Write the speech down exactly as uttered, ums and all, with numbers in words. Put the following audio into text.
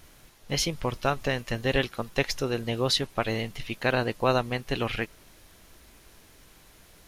Es importante entender el contexto del negocio para identificar adecuadamente los recursos.